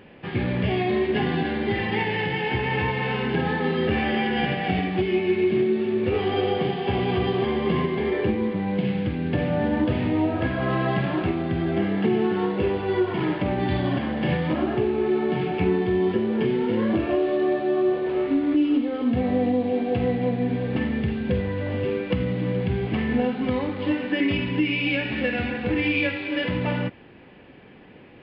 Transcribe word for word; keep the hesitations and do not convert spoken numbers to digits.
Las noches de mis días serán frías de paz.